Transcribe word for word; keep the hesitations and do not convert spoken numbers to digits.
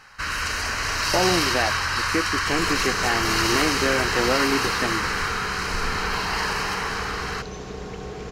Following that, the ship returned to Japan and remained there until early December.